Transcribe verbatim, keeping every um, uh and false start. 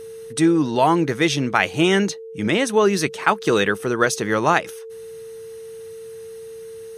do long division by hand, you may as well use a calculator for the rest of your life.